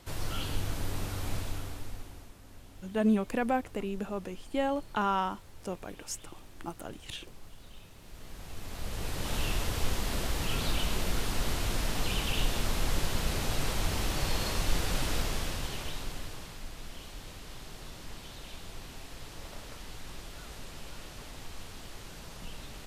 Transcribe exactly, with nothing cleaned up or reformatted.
danýho kraba, který ho by chtěl, a to pak dostal na talíř.